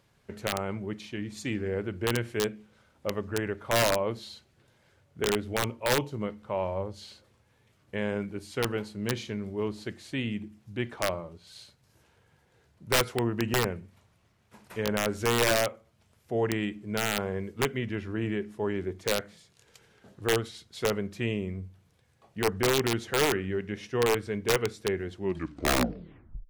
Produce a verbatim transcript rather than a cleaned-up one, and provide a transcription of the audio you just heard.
time, which you see there, the benefit of a greater cause. There is one ultimate cause, and the servant's mission will succeed because. That's where we begin. In Isaiah forty-nine, let me just read it for you, the text. Verse seventeen, your builders hurry, your destroyers and devastators will depart.